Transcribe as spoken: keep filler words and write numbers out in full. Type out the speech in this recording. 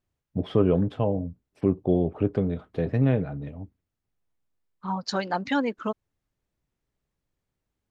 목소리 엄청 굵고 그랬던 게 갑자기 생각이 나네요. 아, 저희 남편이 그런